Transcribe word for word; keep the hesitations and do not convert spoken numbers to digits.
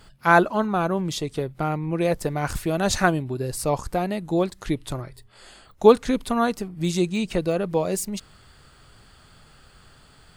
الان معلوم میشه که مأموریت مخفیانش همین بوده، ساختن گولد کریپتونایت. گولد کریپتونایت ویژگی که داره باعث میشه